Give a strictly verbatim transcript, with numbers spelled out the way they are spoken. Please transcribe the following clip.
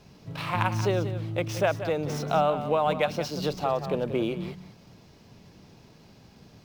passive acceptance of, well, I guess this is just how it's going to be.